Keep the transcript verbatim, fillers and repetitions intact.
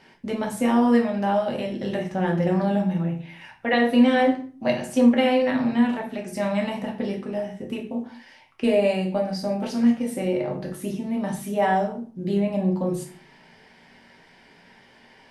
demasiado demandado el, el restaurante, era uno de los mejores. Pero al final, bueno, siempre hay una, una reflexión en estas películas de este tipo, que cuando son personas que se autoexigen demasiado, viven en un constante